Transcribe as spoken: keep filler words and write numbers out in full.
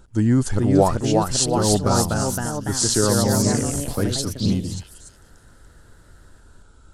The youth had the watched, youth watched spellbound the ceremony and place of meeting.